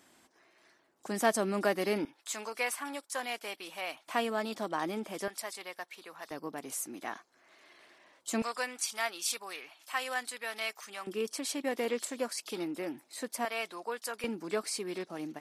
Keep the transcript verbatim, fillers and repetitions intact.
군사 전문가들은 중국의 상륙전에 대비해 타이완이 더 많은 대전차 지뢰가 필요하다고 말했습니다. 중국은 지난 이십오일 타이완 주변에 군용기 칠십여 대를 출격시키는 등 수차례 노골적인 무력 시위를 벌인 바